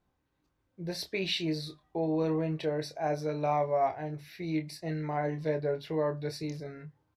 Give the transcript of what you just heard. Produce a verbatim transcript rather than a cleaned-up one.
The species overwinters as a larva and feeds in mild weather throughout the season.